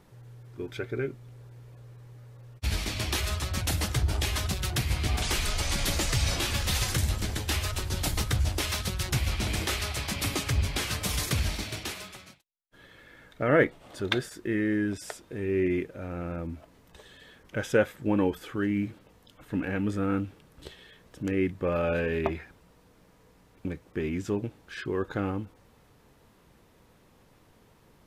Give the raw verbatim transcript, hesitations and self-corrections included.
We'll check it out. Alright, so this is a um, S F one oh three from Amazon. It's made by McBazel Surecom.